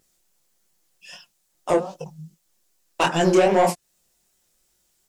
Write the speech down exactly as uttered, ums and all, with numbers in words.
Ok. Ma andiamo a